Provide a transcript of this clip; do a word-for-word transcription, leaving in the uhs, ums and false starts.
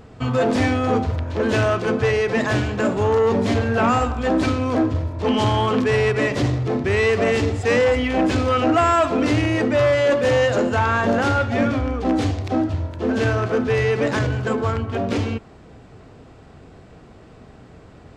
But you love me, baby, and I hope you love me too. Come on, baby, baby, say you do and love me, baby, as I love you. Love me, baby, and I want to be.